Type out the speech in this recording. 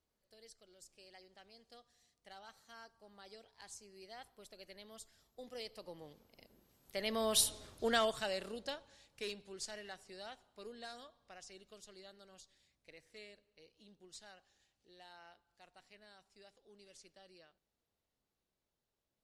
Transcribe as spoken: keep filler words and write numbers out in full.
con los que el Ayuntamiento trabaja con mayor asiduidad, puesto que tenemos un proyecto común. Tenemos una hoja de ruta que impulsar en la ciudad, por un lado, para seguir consolidándonos, crecer, eh, impulsar la Cartagena ciudad universitaria